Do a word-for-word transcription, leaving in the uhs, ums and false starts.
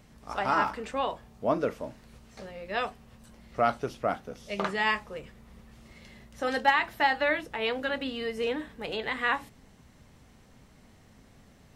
So Aha. I have control. Wonderful. So there you go. Practice, practice. Exactly. So in the back feathers, I am going to be using my eight and a half